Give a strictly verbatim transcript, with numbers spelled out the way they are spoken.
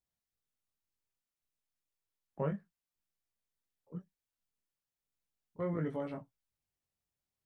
Ouais, ouais, ouais, ouais, le vrai genre.